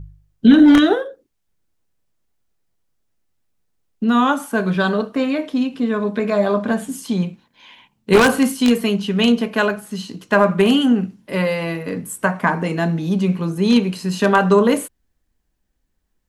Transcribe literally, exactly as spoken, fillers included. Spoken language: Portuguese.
Uhum. Nossa, eu já anotei aqui que já vou pegar ela para assistir. Eu assisti recentemente aquela que estava bem é, destacada aí na mídia, inclusive, que se chama Adolescente.